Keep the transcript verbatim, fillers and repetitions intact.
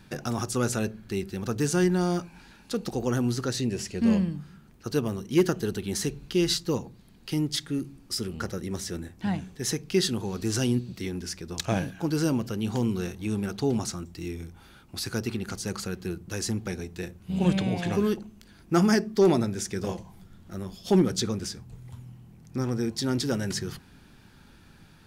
あの発売されていて、またデザイナーちょっとここら辺難しいんですけど、うん、例えばあの家建てる時に設計士と建築する方いますよね、はい、で設計士の方はデザインって言うんですけど、はい、このデザインはまた日本で有名なトーマさんっていうもう世界的に活躍されてる大先輩がいて、この人も大きなこの名前トーマなんですけど、あの本名は違うんですよ。なのでうちなんちではないんですけど、